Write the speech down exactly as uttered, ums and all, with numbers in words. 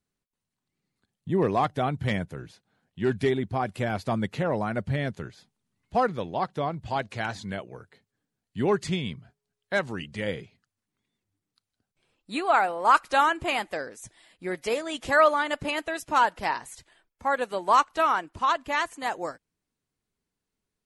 You are Locked On Panthers, your daily podcast on the Carolina Panthers. Part of the Locked On Podcast Network, your team every day. You are Locked On Panthers, your daily Carolina Panthers podcast. Part of the Locked On Podcast Network.